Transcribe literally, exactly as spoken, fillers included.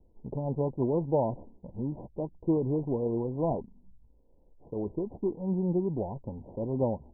The contractor was boss, and he stuck to it his way was right. So we hitched the engine to the block and set her going.